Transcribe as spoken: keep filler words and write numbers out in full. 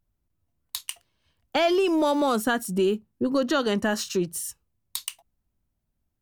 Early momo on Saturday, we go jog enter street.